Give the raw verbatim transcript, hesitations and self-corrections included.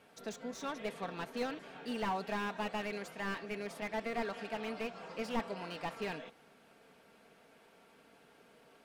Estos cursos de formación, y la otra pata de nuestra, de nuestra cátedra, lógicamente, es la comunicación.